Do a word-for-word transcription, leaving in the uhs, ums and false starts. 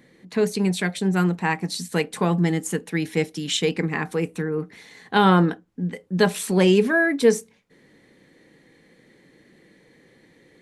toasting instructions on the pack. It's just like twelve minutes at three fifty, shake them halfway through. Um, th- the flavor just